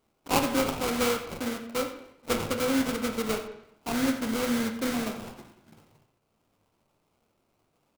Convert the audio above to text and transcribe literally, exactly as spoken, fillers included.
Ар бир шайлоочусу текшерүүнү жүргүзүлөт, аны билүү мүмкүн эмес.